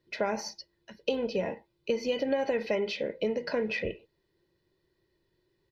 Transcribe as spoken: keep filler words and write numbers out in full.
Trust of India is yet another venture in the country.